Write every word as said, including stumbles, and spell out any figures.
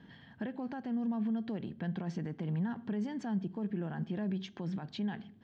recoltate în urma vânătorii pentru a se determina prezența anticorpilor antirabici post-vaccinali.